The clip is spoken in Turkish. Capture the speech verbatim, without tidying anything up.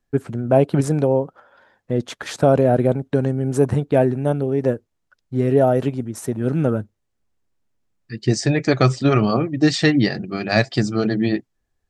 bir film. Belki bizim de o e, çıkış tarihi ergenlik dönemimize denk geldiğinden dolayı da yeri ayrı gibi hissediyorum da ben. E, Kesinlikle katılıyorum abi. Bir de şey yani böyle herkes böyle bir